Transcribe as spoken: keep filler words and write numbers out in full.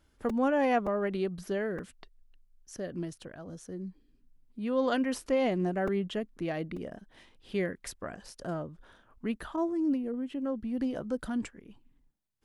"From what I have already observed," said Mister Ellison, "you will understand that I reject the idea here expressed of recalling the original beauty of the country.